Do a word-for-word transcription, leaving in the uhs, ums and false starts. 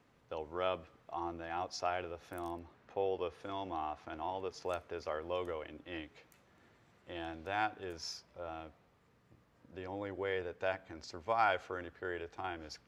They'll rub on the outside of the film, pull the film off, and all that's left is our logo in ink. And that is uh, the only way that that can survive for any period of time is